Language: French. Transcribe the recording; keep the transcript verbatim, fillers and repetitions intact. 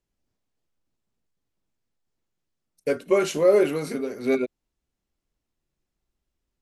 Quatre poches, ouais, ouais, je vois. ce que- je-